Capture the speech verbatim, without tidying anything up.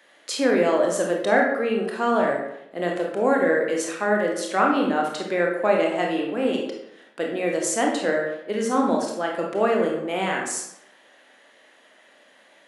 Tyrael is of a dark green color, and at the border is hard and strong enough to bear quite a heavy weight, but near the center it is almost like a boiling mass.